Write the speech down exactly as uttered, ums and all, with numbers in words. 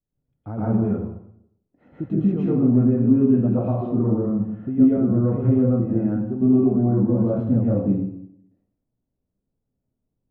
I will. The two children were then wheeled into the hospital room, the young girl pale and thin, the little boy robust and healthy.